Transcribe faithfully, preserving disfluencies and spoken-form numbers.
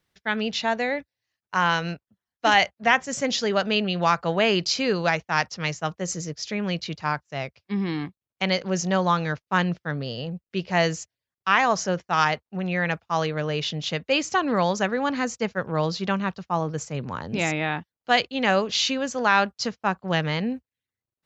from each other. Um, but that's essentially what made me walk away too. I thought to myself, this is extremely too toxic. Mm-hmm. And it was no longer fun for me, because I also thought when you're in a poly relationship, based on rules, everyone has different rules. You don't have to follow the same ones. Yeah, yeah. But, you know, she was allowed to fuck women.